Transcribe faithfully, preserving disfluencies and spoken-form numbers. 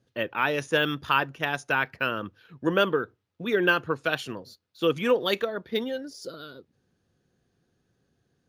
at I S M podcast dot com. Remember, we are not professionals. So if you don't like our opinions, uh,